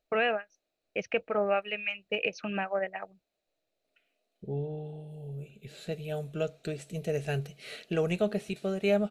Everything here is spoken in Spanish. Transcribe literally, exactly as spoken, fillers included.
pruebas, es que probablemente es un mago del agua. Uy, eso sería un plot twist interesante. Lo único que sí podríamos